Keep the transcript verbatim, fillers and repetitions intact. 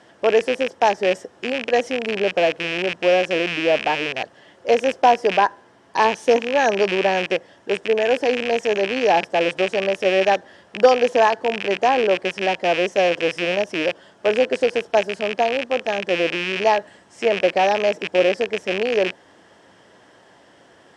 Por eso ese espacio es imprescindible para que el niño pueda salir vía vaginal. Ese espacio va cerrando durante los primeros seis meses de vida hasta los doce meses de edad, donde se va a completar lo que es la cabeza del recién nacido. Por eso es que esos espacios son tan importantes de vigilar siempre, cada mes, y por eso es que se mide el